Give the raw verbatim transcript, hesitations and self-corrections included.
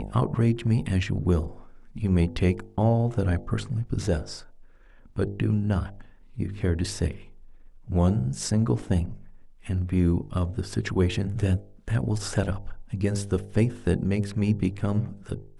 outrage me as you will. You may take all that I personally possess, but do not, you care to say, one single thing in view of the situation that that will set up against the faith that makes me become the